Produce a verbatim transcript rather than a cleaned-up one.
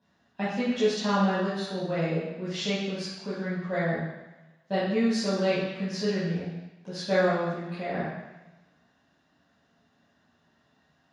I think just how my lips will weigh, with shapeless, quivering prayer, That you, so late, consider me the sparrow of your care.